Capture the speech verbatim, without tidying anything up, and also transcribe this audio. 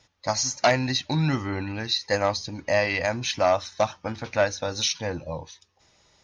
Das ist eigentlich ungewöhnlich, denn aus dem R E M-Schlaf wacht man vergleichsweise schnell auf.